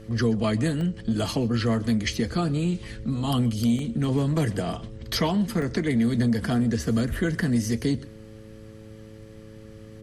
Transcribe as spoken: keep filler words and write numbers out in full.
جو بایدن لە هەڵبژاردنە گشتیەکانی مانگی نۆڤەمبەردا ترامپ فرەتر لە نێوەی دەنگەکانی دەسەبەر کرد کە نزیکەی